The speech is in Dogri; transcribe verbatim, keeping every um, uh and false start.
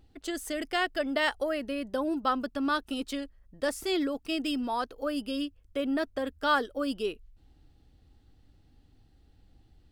च सिड़कै कंढै होए दे द'ऊं बम्ब धमाकें च दस्सें लोकें दी मौत होई गेई ते नत्तर घाऽल होई गे।